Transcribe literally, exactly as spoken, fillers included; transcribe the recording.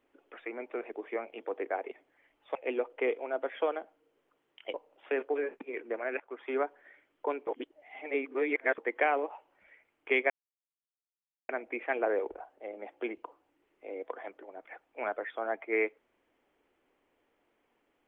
procedimientos de ejecución hipotecaria. Son en los que una persona eh, se puede ir de manera exclusiva con hipotecados que garantizan la deuda. Eh, me explico. Eh, por ejemplo, una, una persona que